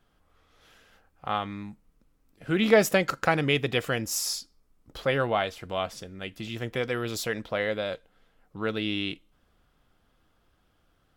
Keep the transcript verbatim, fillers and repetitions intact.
Um, who do you guys think kind of made the difference player-wise for Boston? Like, did you think that there was a certain player that really